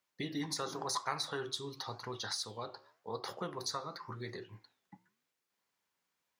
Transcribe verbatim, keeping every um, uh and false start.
Бид энэ залуугаас ганц хоёр зүйл тодруулж асуугаад удахгүй буцаагаад хүргээд ирнэ.